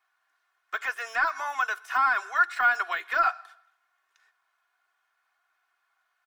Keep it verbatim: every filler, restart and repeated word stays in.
Because in that moment of time, we're trying to wake up.